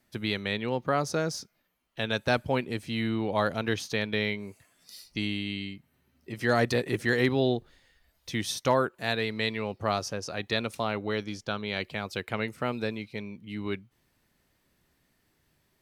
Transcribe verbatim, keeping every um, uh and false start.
to be a manual process. And at that point, if you are understanding the, if you're ident- if you're able to start at a manual process, identify where these dummy accounts are coming from, then you can, you would